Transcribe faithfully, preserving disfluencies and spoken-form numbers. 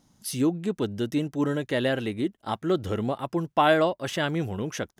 योग्य पद्दतीन पूर्ण केल्यार लेगीत आपलो धर्म आपूण पाळ्ळो अशें आमी म्हणूंक शकतात.